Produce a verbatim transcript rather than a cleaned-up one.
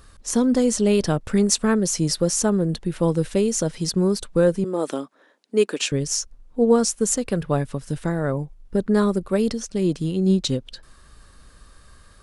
Some days later Prince Ramesses was summoned before the face of his most worthy mother, Nikotris, who was the second wife of the pharaoh, but now the greatest lady in Egypt.